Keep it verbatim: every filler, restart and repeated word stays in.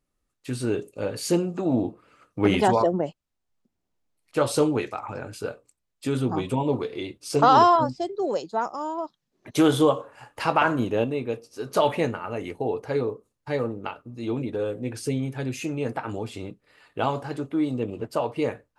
就是呃深度什么伪装，叫深伪？叫深伪吧，好像是，就是伪哦装的伪，深度的哦，深。深度伪装哦。就是说，他把你的那个照片拿了以后，他又他又拿有你的那个声音，他就训练大模型，然后他就对应着你的照片，